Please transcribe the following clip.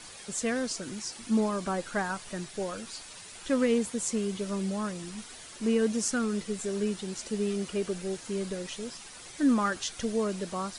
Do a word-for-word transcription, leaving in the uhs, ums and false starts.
the Saracens, more by craft than force, to raise the siege of Amorium, Leo disowned his allegiance to the incapable Theodosius, and marched toward the Bosphorus.